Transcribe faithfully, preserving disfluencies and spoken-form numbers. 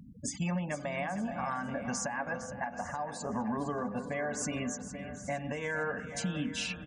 was healing a man on the Sabbath at the house of a ruler of the Pharisees, and there teach